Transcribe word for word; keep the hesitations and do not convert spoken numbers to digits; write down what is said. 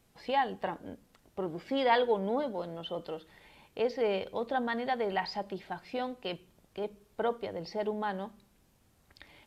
social, producir algo nuevo en nosotros. Es eh, otra manera de la satisfacción que, que es propia del ser humano,